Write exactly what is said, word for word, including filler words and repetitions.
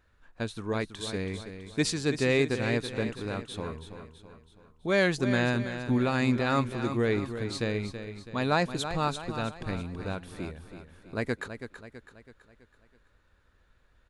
has the right to say, "This is a day that I have spent without sorrow." Where is the man who, lying down for the grave, can say, "My life has passed without pain, without fear, like a